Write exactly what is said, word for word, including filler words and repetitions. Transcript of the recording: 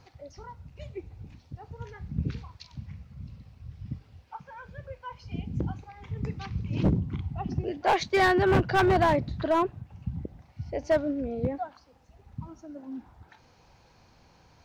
Daş deyəndə mən kamerayı tuturam. Seçə bilməyəcəm. Daş seçim. Ama sən də bunu.